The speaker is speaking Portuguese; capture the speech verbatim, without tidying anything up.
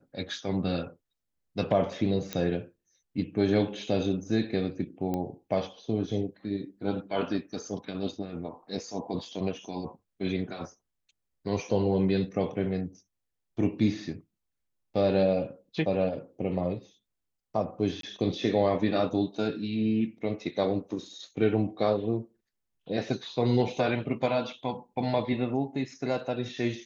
a questão da, da parte financeira. E depois é o que tu estás a dizer, que é do tipo, para as pessoas em que grande parte da educação que elas levam é só quando estão na escola, depois em casa, não estão num ambiente propriamente propício para, Sim. para, para mais. Ah, depois, quando chegam à vida adulta e pronto, e acabam por sofrer um bocado essa questão de não estarem preparados para, para uma vida adulta e se calhar estarem cheios de